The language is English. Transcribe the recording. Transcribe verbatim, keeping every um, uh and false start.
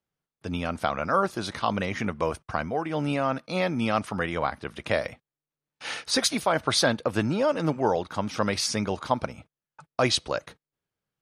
The neon found on Earth is a combination of both primordial neon and neon from radioactive decay. sixty-five percent of the neon in the world comes from a single company, Iceblick.